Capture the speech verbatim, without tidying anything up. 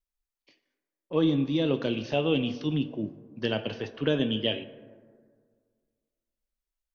Hoy en día localizado en Izumi-ku, de la prefectura de Miyagi.